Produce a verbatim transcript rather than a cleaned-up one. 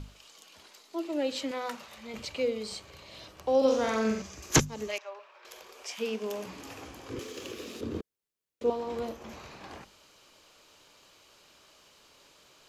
operation and it goes all around a Lego table. All of it.